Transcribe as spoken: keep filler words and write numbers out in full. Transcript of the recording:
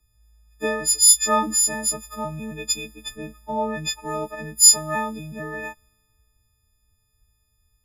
There is a strong sense of community between Orange Grove and its surrounding area.